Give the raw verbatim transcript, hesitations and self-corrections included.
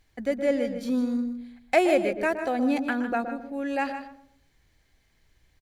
Dede le dzĩi eye ɖeka tɔ nye aŋgba ƒuƒu la.